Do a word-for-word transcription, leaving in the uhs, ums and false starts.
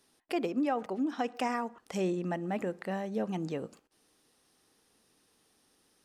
cái điểm vô cũng hơi cao thì mình mới được uh, vô ngành dược.